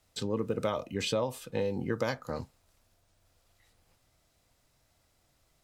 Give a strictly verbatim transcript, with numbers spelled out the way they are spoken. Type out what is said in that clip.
a little bit about yourself and your background.